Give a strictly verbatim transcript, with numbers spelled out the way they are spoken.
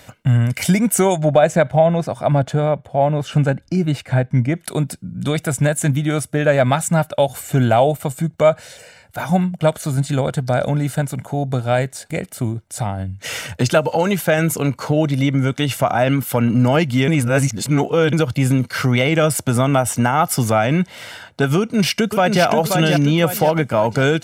Klingt so, wobei es ja Pornos, auch Amateur-Pornos, schon seit Ewigkeiten gibt und durch das Netz sind Videos, Bilder ja massenhaft auch für lau verfügbar. Warum, glaubst du, sind die Leute bei OnlyFans und Co. bereit, Geld zu zahlen? Ich glaube, OnlyFans und Co., die leben wirklich vor allem von Neugier. Das ist auch diesen Creators besonders nah zu sein. Da wird ein Stück weit ja auch so eine Nähe vorgegaukelt.